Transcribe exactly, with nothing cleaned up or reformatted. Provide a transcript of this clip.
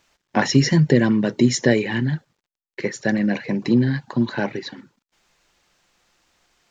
Así se enteran Batista y Hannah que están en Argentina con Harrison.